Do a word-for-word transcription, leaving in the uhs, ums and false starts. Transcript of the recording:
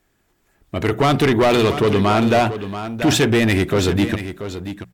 Ma per quanto riguarda la tua domanda, tu sai bene che cosa dicono